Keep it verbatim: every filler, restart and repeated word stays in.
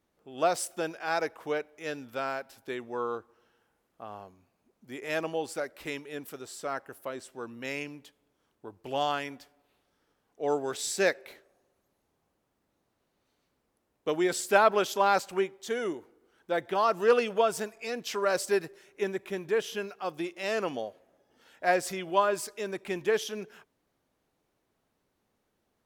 less than adequate in that they were, um, the animals that came in for the sacrifice were maimed, were blind, or were sick. But we established last week too that God really wasn't interested in the condition of the animal as he was in the condition